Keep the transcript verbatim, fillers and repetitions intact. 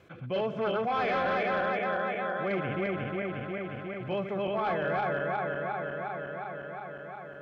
Both require waiting, waiting, waiting, waiting, waiting. Both require